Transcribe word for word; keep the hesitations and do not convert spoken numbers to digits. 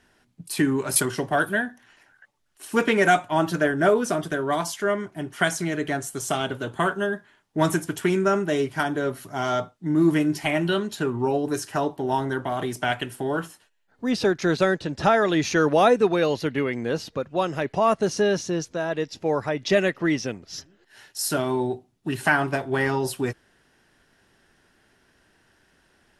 to a social partner, flipping it up onto their nose, onto their rostrum, and pressing it against the side of their partner. Once it's between them, they kind of uh, move in tandem to roll this kelp along their bodies back and forth. Researchers aren't entirely sure why the whales are doing this, but one hypothesis is that it's for hygienic reasons. So we found that whales with